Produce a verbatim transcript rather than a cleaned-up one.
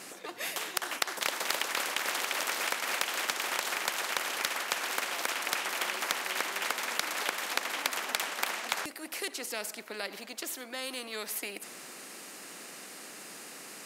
We could just ask you politely if you could just remain in your seat.